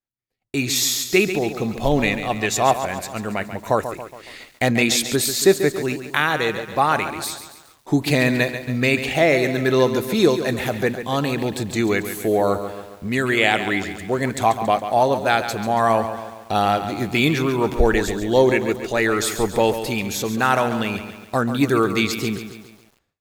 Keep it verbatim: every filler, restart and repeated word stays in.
a staple component of this offense under Mike McCarthy. And they specifically added bodies who can make hay in the middle of the field and have been unable to do it for myriad reasons. We're going to talk about all of that tomorrow. Uh, the, the injury report is loaded with players for both teams. So not only are neither of these teams